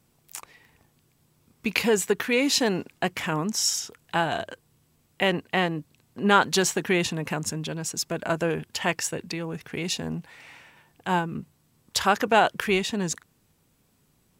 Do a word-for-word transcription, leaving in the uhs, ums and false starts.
because the creation accounts, uh, and and not just the creation accounts in Genesis, but other texts that deal with creation, um, talk about creation as